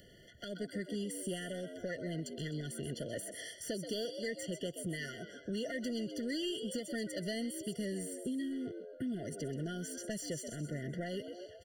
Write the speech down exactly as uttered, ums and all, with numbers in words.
Albuquerque, Seattle, Portland, and Los Angeles. So get your tickets now. We are doing three different events because, you know, I'm always doing the most. That's just on brand, right?